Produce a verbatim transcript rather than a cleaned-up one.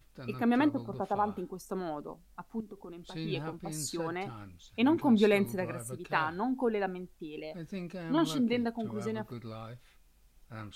Il cambiamento è portato avanti in questo modo, appunto con empatia e compassione, e non con violenza ed aggressività, non con le lamentele, non scendendo a conclusioni